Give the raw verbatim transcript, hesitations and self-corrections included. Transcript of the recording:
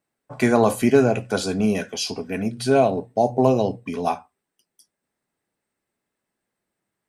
Queda la fira d'artesania que s'organitza al poble del Pilar.